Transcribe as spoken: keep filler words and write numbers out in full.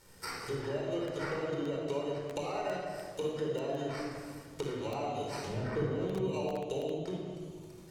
Reservas centralizatórias para propriedades privadas, né? Pegando ao ponto